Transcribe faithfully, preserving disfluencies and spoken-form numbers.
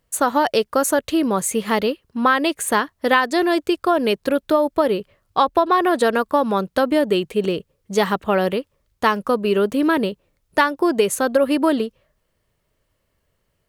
ଶହ ଏକଷଠି ମସିହାରେ ମାନେକ୍‌ଶା ରାଜନୈତିକ ନେତୃତ୍ୱ ଉପରେ ଅପମାନଜନକ ମନ୍ତବ୍ୟ ଦେଇଥିଲେ, ଯାହା ଫଳରେ ତାଙ୍କ ବିରୋଧୀମାନେ ତାଙ୍କୁ ଦେଶଦ୍ରୋହୀ ବୋଲି